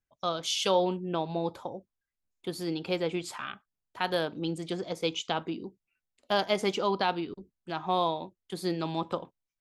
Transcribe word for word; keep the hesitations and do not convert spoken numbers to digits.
呃 show Nomoto， 就是你可以再去查，它的名字就是 S H W， 呃 S H O W， 然后就是 Nomoto。